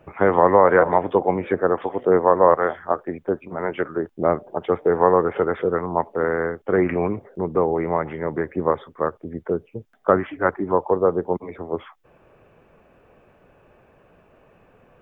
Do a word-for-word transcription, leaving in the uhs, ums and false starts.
evaluare. Am avut o comisie care a făcut o evaluare a activității managerului, dar această evaluare se referă numai pe trei luni, nu dă o imagine obiectivă asupra activității. Calificativul acordat de comisie a fost